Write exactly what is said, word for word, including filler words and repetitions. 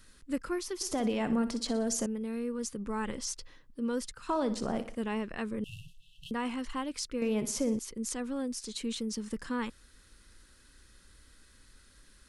The course of study at Monticello Seminary was the broadest, the most college-like that I have ever known, and I have had experience since in several institutions of the kind.